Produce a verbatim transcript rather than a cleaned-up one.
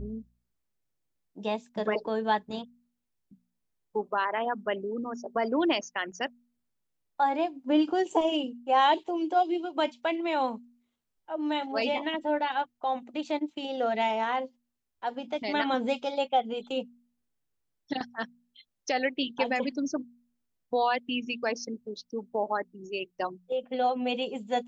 Guess करो, बल- कोई बात नहीं। गुब्बारा या बलून हो सकता, बलून है इसका आंसर। अरे बिल्कुल सही यार, तुम तो अभी भी बचपन में हो। अब मैं वही मुझे ना, ना थोड़ा अब कंपटीशन फील हो रहा है यार। अभी तक है मैं ना। मजे के लिए कर रही थी। चलो ठीक है, मैं अच्छा, भी तुमसे बहुत इजी क्वेश्चन पूछती हूँ, बहुत इजी एकदम। देख लो मेरी इज्जत